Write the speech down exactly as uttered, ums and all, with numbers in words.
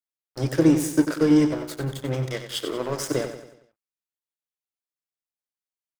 尼克利斯科耶农村居民点是俄罗斯联邦